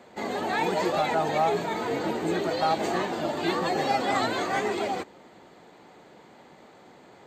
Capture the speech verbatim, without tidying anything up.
वो चुकाता हुआ उनके पुण्य प्रताप से सब ठीक होते जाता है।